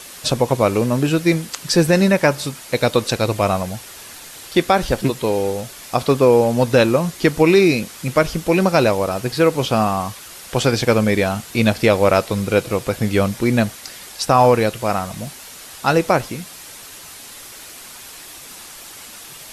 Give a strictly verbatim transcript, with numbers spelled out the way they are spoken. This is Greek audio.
από κάπου αλλού, νομίζω ότι ξέρεις, δεν είναι εκατό τοις εκατό παράνομο. Και υπάρχει αυτό το, αυτό το μοντέλο και πολύ, υπάρχει πολύ μεγάλη αγορά. Δεν ξέρω πόσα, πόσα δισεκατομμύρια είναι αυτή η αγορά των ρέτρο παιχνιδιών που είναι στα όρια του παράνομου. Αλλά υπάρχει.